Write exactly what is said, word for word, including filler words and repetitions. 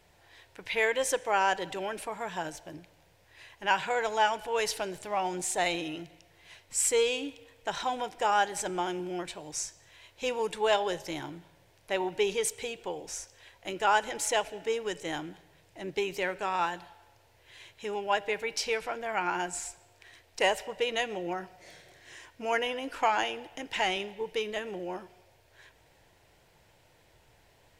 prepared as a bride adorned for her husband. And I heard a loud voice from the throne saying, "See, the home of God is among mortals. He will dwell with them. They will be his peoples, and God himself will be with them and be their God. He will wipe every tear from their eyes. Death will be no more. Mourning and crying and pain will be no more.